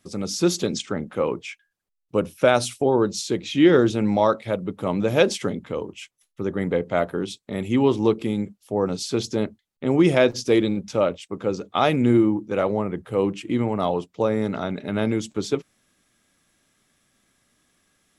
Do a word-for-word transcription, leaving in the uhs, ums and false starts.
as an assistant strength coach. But fast forward six years and Mark had become the head strength coach for the Green Bay Packers. And he was looking for an assistant. And we had stayed in touch because I knew that I wanted to coach even when I was playing. And I knew specifically